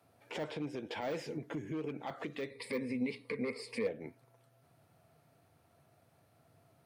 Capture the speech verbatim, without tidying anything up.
Platten sind heiß und gehören abgedeckt, wenn sie nicht benutzt werden.